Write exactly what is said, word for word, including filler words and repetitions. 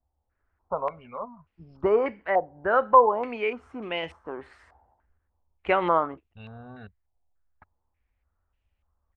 Qual é o nome de novo? The, é Double M A C Masters. Que é o nome. Hum.